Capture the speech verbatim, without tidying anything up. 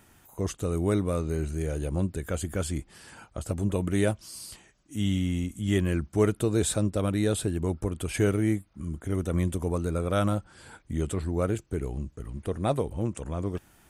costa de Huelva, desde Ayamonte, casi casi hasta Punta Umbría, y, y en el puerto de Santa María se llevó Puerto Sherry, creo que también tocó Val de la Grana y otros lugares, pero un, pero un tornado, un tornado que